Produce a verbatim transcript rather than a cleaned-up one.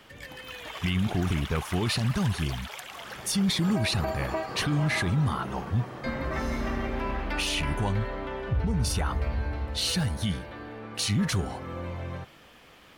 名谷里的佛山倒影，青石路上的车水马龙，时光、梦想、善意、执着，